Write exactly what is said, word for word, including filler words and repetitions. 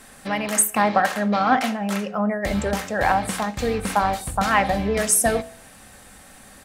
My name is Skye Barker-Ma, and I'm the owner and director of Factory five five, and we are so